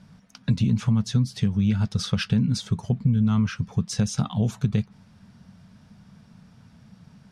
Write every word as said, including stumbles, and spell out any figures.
Die Informationstheorie hat das Verständnis für gruppendynamische Prozesse aufgedeckt